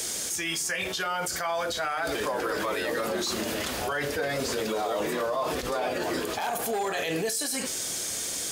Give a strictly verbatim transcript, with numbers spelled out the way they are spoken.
See Saint John's College High. The program, buddy. You're going to do some great things, and uh, we are all glad. Out of Florida, and this is a